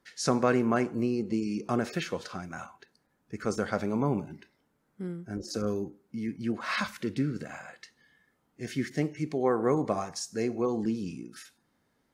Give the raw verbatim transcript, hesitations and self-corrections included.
Somebody might need the unofficial timeout because they're having a moment. Mm. And so you, you have to do that. If you think people are robots, they will leave.